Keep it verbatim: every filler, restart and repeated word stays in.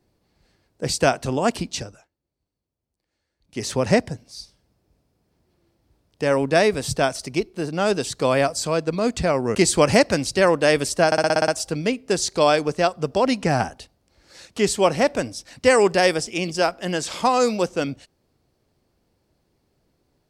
They start to like each other. Guess what happens? Daryl Davis starts to get to know this guy outside the motel room. Guess what happens? Daryl Davis starts to meet this guy without the bodyguard. Guess what happens? Daryl Davis ends up in his home with him.